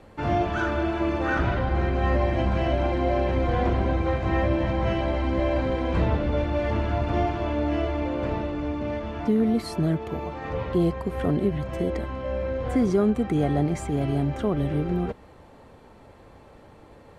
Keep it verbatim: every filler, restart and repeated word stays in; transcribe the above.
Du lyssnar på Eko från urtiden, tionde delen i serien Trollrunor.